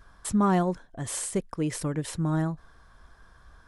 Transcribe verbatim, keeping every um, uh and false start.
smiled a sickly sort of smile.